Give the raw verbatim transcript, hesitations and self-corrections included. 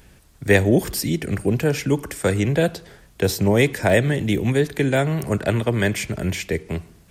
Wer hochzieht und runterschluckt, verhindert, dass neue Keime in die Umwelt gelangen und andere Menschen anstecken.